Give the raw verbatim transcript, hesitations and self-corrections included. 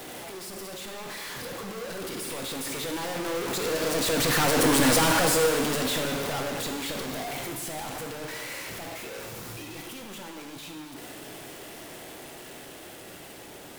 Když se to začalo hrotit společensky, že najednou začaly přicházet různé zákazy, lidi začali právě přemýšlet o té etice a tedy, tak jaký je možná největší